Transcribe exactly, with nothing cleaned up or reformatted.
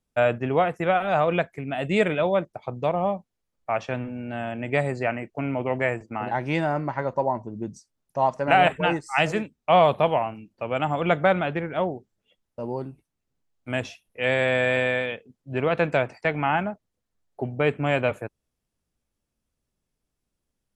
آه، دلوقتي بقى هقول لك المقادير الاول تحضرها عشان آه، نجهز، يعني يكون الموضوع جاهز معانا. العجينه اهم حاجه طبعا في البيتزا. تعرف تعمل لا عجينه احنا كويس؟ عايزين اه طبعا. طب انا هقول لك بقى المقادير الاول. طب قول لي. ماشي. آه دلوقتي انت هتحتاج معانا كوبايه ميه دافيه.